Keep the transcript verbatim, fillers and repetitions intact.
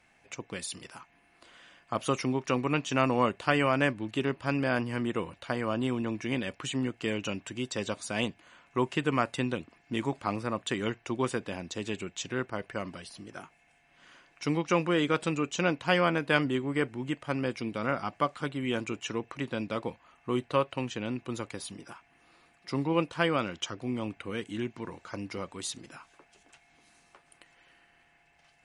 촉구했습니다. 앞서 중국 정부는 지난 오월 타이완에 무기를 판매한 혐의로 타이완이 운용 중인 에프 십육 계열 전투기 제작사인 로키드 마틴 등 미국 방산업체 열두 곳에 대한 제재 조치를 발표한 바 있습니다. 중국 정부의 이 같은 조치는 타이완에 대한 미국의 무기 판매 중단을 압박하기 위한 조치로 풀이된다고 로이터 통신은 분석했습니다. 중국은 타이완을 자국 영토의 일부로 간주하고 있습니다.